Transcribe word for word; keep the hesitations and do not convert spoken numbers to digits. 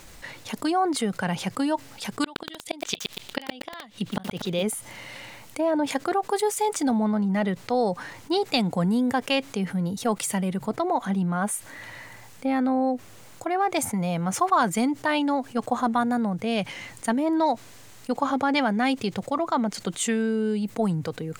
ひゃくよんじゅうからひゃくろくじゅっセンチくらいが一般的です。であのひゃくろくじゅっセンチのものになると にてんご 人掛けっていうふうに表記されることもあります。であのこれはですね、まあ、ソファー全体の横幅なので座面の横幅ではないというところが、まあ、ちょっと注意ポイントというか